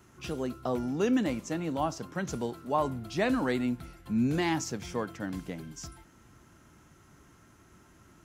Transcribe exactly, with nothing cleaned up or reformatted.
actually eliminates any loss of principal while generating massive short-term gains.